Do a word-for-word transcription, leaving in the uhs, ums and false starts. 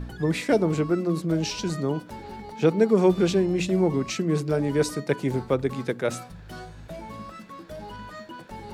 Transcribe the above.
Był świadom, że będąc mężczyzną, żadnego wyobrażenia mieć nie mogł, czym jest dla niewiasty taki wypadek i taka